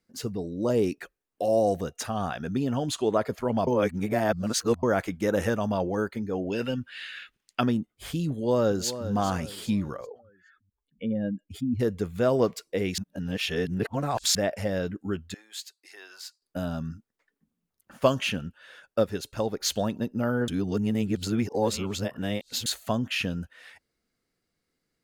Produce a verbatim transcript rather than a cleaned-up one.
to the lake all the time. And being homeschooled, I could throw my boy and gab minutes where I could get ahead on my work and go with him. I mean, he was, was my was, hero. And he had developed a initiative that had reduced his um, function of his pelvic splanchnic nerve. Function